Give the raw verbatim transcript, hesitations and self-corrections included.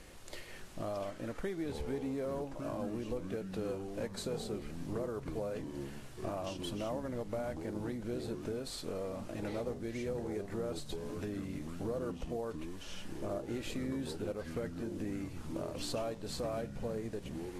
Uh, in a previous video, uh, we looked at uh, excessive rudder play. Um, so now we're going to go back and revisit this. Uh, in another video, we addressed the rudder port uh, issues that affected the uh, side-to-side play that